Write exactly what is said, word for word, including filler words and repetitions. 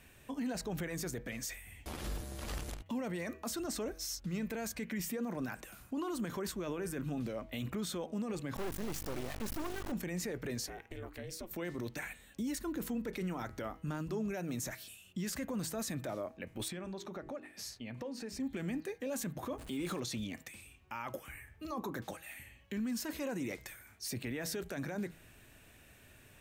en las conferencias de prensa. Ahora bien, hace unas horas, mientras que Cristiano Ronaldo, uno de los mejores jugadores del mundo e incluso uno de los mejores de la historia, estuvo en una conferencia de prensa y lo que hizo fue brutal. Y es que aunque fue un pequeño acto, mandó un gran mensaje. Y es que cuando estaba sentado, le pusieron dos Coca-Colas. Y entonces simplemente él las empujó y dijo lo siguiente: agua, no Coca-Cola. El mensaje era directo. Si quería ser tan grande